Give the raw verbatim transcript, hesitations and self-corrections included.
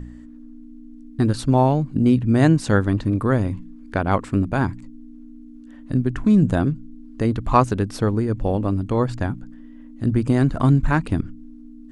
and a small, neat manservant in grey got out from the back, and between them they deposited Sir Leopold on the doorstep and began to unpack him.